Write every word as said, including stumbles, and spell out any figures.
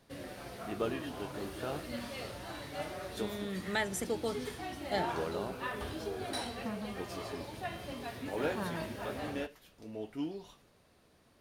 des balustres comme ça. Hum, mas você colocou. É. Voilà. Uhum. Donc, c'est le problème, c'est qu'il faut pas m'y mettre pour mon tour.